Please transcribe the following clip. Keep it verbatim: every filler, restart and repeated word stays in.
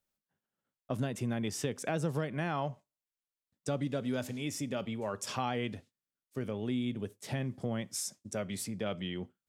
of nineteen ninety-six. As of right now, W W F and E C W are tied for the lead with ten points. W C W